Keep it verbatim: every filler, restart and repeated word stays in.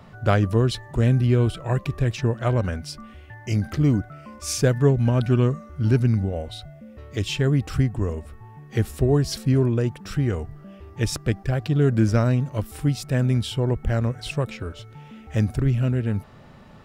Diverse, grandiose architectural elements include several modular living walls, a cherry tree grove, a Forest Field Lake trio, a spectacular design of freestanding solar panel structures, and three hundred